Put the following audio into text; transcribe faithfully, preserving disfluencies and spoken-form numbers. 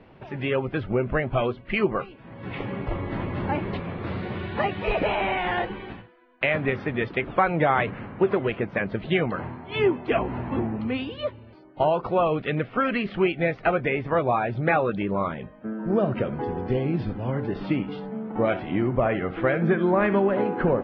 What's the deal with this whimpering post-puber? I, I can't! And this sadistic fun guy with a wicked sense of humor. You don't fool me! All clothed in the fruity sweetness of a Days of Our Lives melody line. Welcome to the Days of Our Deceased, brought to you by your friends at Lime Away Corp.